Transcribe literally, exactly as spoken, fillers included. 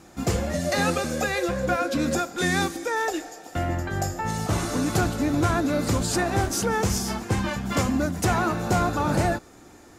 Everything about you's uplifting. When you touch me, mine is so senseless. From the top of my head